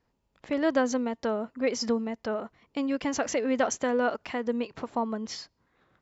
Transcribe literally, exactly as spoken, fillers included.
failure doesn't matter grades don't matter and you can succeed without stellar academic performance